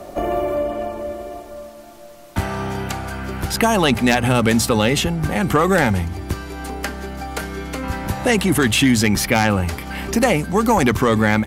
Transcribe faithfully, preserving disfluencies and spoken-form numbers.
Skylink NetHub installation and programming. Thank you for choosing Skylink. Today, we're going to program